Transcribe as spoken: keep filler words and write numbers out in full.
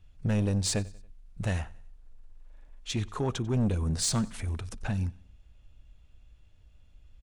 Mei Lin said, "There." She had caught a window in the sight field of the pane.